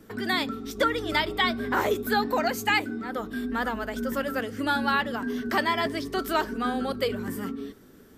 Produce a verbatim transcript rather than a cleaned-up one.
少ない、一人になりたい、あいつを殺したいなど、まだまだ人それぞれ不満はあるが、必ず一つは不満を持っているはず。